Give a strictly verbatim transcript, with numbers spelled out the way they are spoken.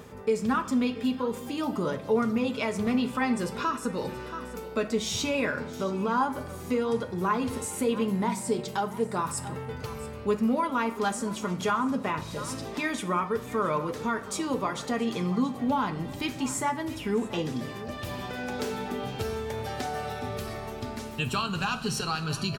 is not to make people feel good or make as many friends as possible, but to share the love-filled, life-saving message of the gospel. With more life lessons from John the Baptist, here's Robert Furrow with part two of our study in Luke one, fifty-seven through eighty. If John the Baptist said, I must decrease